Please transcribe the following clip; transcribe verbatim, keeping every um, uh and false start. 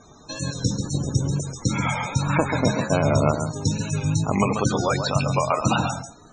I'm gonna put the lights on the bottom.